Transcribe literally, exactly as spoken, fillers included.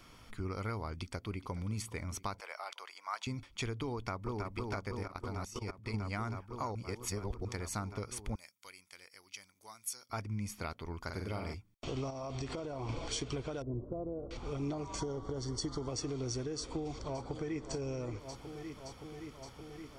rău al dictaturii comuniste în spatele altor imagini, cele două tablouri pictate de Atanasie Denian au o țevă interesantă, spune părintele Eugen Goanță, administratorul catedralei. La abdicarea și plecarea din țară, înalt preasfințitul Vasile Lăzărescu au acoperit,